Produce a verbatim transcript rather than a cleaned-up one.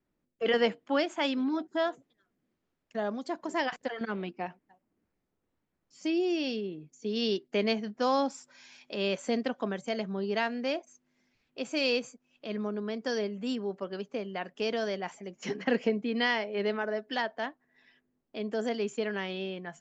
Pero después hay muchos, claro, muchas cosas gastronómicas. Sí, sí, tenés dos eh, centros comerciales muy grandes. Ese es el monumento del Dibu, porque viste, el arquero de la selección de Argentina es de Mar del Plata, entonces le hicieron ahí, no